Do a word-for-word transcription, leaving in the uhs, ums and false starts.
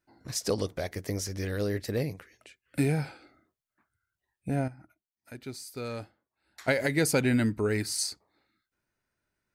I still look back at things I did earlier today and cringe. Yeah. Yeah. I just, uh, I, I guess I didn't embrace